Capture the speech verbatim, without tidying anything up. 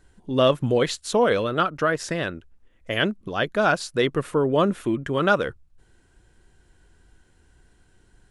love moist soil and not dry sand, and, like us, they prefer one food to another.